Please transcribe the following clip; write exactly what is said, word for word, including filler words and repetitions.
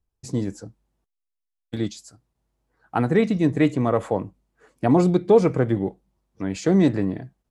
снизится, увеличится. А на третий день третий марафон. Я, может быть, тоже пробегу, но еще медленнее.